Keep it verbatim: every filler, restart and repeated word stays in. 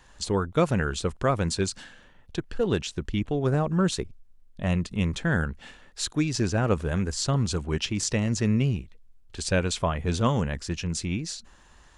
or governors of provinces to pillage the people without mercy, and, in turn, squeezes out of them the sums of which he stands in need, to satisfy his own exigencies